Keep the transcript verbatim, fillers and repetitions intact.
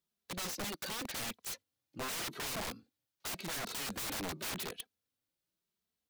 There's no contracts. Not a problem. I can include that in the budget.